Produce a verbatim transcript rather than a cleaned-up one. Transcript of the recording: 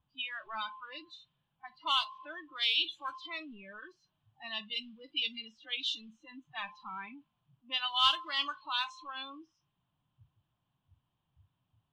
here at Rockridge. I taught third grade for ten years, and I've been with the administration since that time. Been a lot of grammar classrooms,